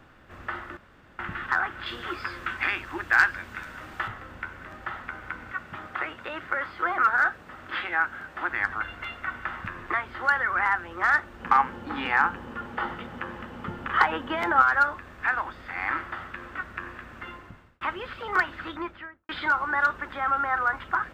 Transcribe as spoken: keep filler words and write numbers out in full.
I like cheese. Hey, who doesn't? Great day for a swim, huh? Yeah, whatever. Nice weather we're having, huh? Um, yeah. Hi again, Otto. Hello, Sam. Have you seen my signature edition all-metal Pajama Man lunchbox?